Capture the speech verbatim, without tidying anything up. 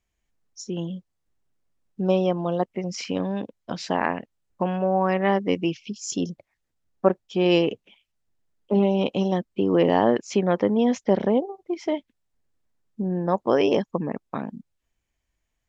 Sí, me llamó la atención, o sea, cómo era de difícil, porque eh, en la antigüedad, si no tenías terreno, dice, no podías comer pan.